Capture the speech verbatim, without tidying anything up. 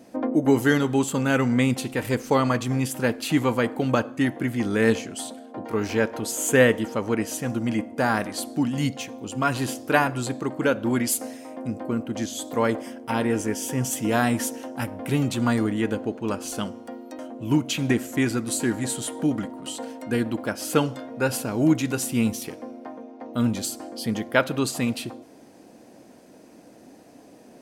O governo Bolsonaro mente que a reforma administrativa vai combater privilégios. O projeto segue favorecendo militares, políticos, magistrados e procuradores, enquanto destrói áreas essenciais à grande maioria da população. Lute em defesa dos serviços públicos, da educação, da saúde e da ciência. Andes, Sindicato Docente,